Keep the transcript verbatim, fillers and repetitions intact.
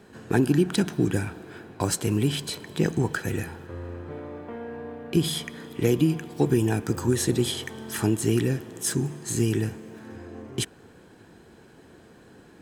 Mein geliebter Bruder aus dem Licht der Urquelle. Ich, Lady Rowena, begrüße dich von Seele zu Seele.